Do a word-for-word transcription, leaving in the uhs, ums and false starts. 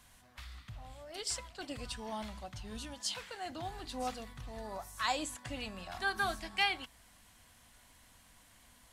어, 일식도 되게 좋아하는 것 같아요. 요즘에 최근에 너무 좋아졌고 아이스크림이요. 저도 닭갈비.